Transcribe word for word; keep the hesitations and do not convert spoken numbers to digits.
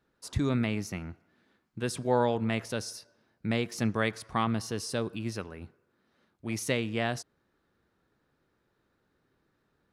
It's too amazing. This world makes us makes and breaks promises so easily. We say yes